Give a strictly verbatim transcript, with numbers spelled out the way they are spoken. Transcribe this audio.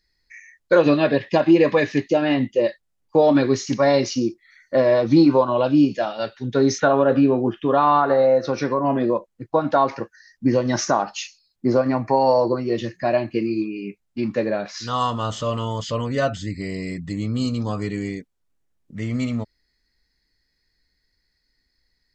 Però secondo me per capire poi effettivamente come questi paesi eh, vivono la vita dal punto di vista lavorativo, culturale, socio-economico e quant'altro, bisogna starci, bisogna un po', come dire, cercare anche di, di integrarsi. No, ma sono, sono viaggi che devi minimo avere, devi minimo